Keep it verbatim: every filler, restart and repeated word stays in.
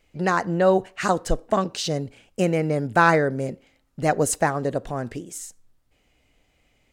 not know how to function in an environment that was founded upon peace.